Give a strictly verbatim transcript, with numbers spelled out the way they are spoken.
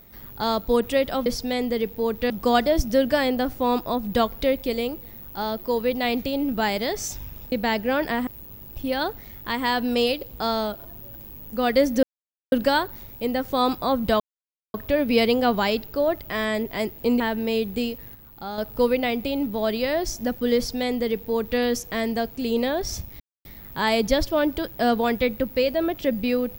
A portrait of Bisman the reporter, goddess Durga in the form of doctor killing uh, COVID nineteen virus. The background I have here, I have made a goddess Durga in the form of doctor wearing a white coat, and, and in I have made the uh, COVID nineteen warriors, the policemen, the reporters, and the cleaners. I just want to uh, wanted to pay them a tribute